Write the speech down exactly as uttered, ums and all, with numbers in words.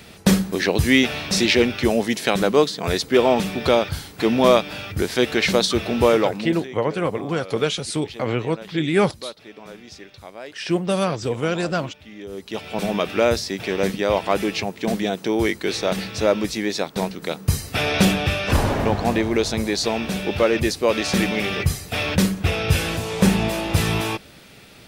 Aujourd'hui, ces jeunes qui ont envie de faire de la boxe, en espérant en tout cas que moi, le fait que je fasse ce combat leur כאילו, ואמרתי לו, אבל אורי, אתה יודע שעשו עבירות פליליות. שום דבר, זה עובר לידם. Qui reprendront ma place et que la V I A aura d'autres champions bientôt et que ça, ça va motiver certains en tout cas. Donc rendez-vous le cinq décembre au Palais des Sports d'Issy-les-Moulineaux.